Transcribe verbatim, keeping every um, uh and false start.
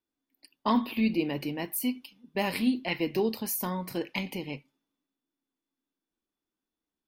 En plus des mathématiques, Barry avait d'autres centres intérêts.